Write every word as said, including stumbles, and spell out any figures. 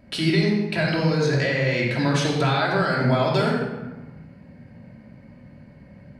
Keating, Kendall is a commercial diver and welder.